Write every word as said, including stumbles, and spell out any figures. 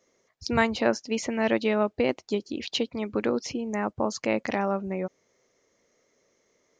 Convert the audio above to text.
Z manželství se narodilo pět dětí včetně budoucí neapolské královny Joanny.